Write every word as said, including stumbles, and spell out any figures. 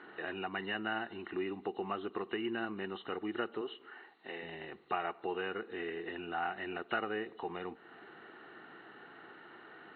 En la mañana incluir un poco más de proteína, menos carbohidratos, eh, para poder eh, en la en la tarde comer un